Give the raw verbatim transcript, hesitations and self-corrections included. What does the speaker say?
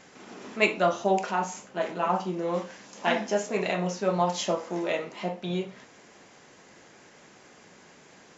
make the whole class like laugh, you know, like just make the atmosphere more cheerful and happy.